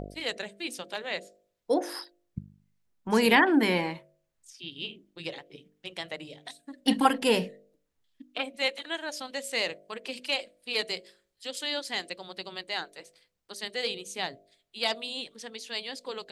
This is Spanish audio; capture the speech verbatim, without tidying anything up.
Sí, de tres pisos, tal vez. Uf, muy Sí, grande. sí, muy grande. Me encantaría. ¿Y por qué? Este, tiene una razón de ser, porque es que, fíjate, yo soy docente, como te comenté antes, docente de inicial, y a mí, o sea, mi sueño es colocar